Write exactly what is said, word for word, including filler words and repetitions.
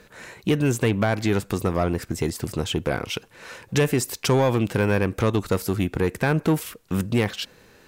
Jeden z najbardziej rozpoznawalnych specjalistów w naszej branży. Jeff jest czołowym trenerem produktowców i projektantów. W dniach